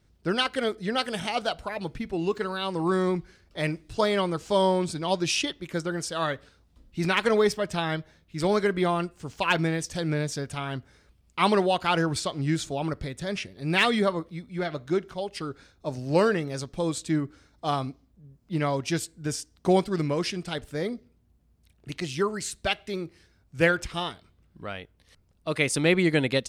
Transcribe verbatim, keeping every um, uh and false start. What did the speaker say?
They're not gonna. You're not gonna have that problem of people looking around the room and playing on their phones and all this shit because they're gonna say, all right, he's not gonna waste my time. He's only gonna be on for five minutes, ten minutes at a time. I'm gonna walk out of here with something useful. I'm gonna pay attention. And now you have a you, you have a good culture of learning as opposed to um, you know just this going through the motion type thing because you're respecting their time. Right. Okay, so maybe you're going to get